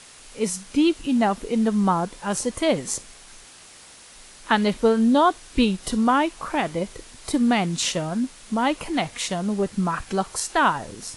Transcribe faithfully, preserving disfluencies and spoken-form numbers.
is deep enough in the mud as it is, and it will not be to my credit to mention my connection with Matlock Styles.